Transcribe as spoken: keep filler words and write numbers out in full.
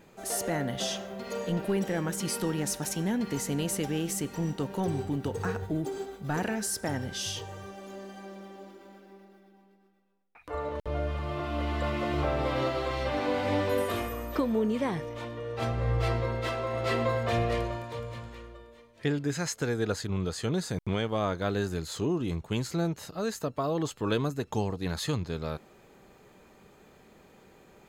Spanish. Encuentra más historias fascinantes en sbs.com.au barra Spanish. Comunidad. El desastre de las inundaciones en Nueva Gales del Sur y en Queensland ha destapado los problemas de coordinación de la